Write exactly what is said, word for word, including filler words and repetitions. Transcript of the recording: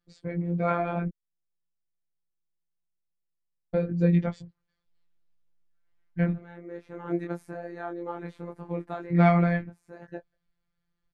سيدان جيدة. تمام ماشي، أنا عندي بس يعني معلش أنا طولت عليك. لا ولا يهمك. بس